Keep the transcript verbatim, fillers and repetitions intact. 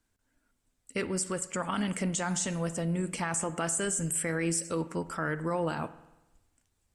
It was withdrawn in conjunction with a Newcastle Buses and Ferries Opal card rollout.